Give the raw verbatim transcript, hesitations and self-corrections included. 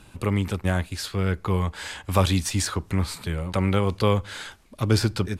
promítat nějaký svoje jako vařící schopnosti. Jo. Tam jde o to, aby si to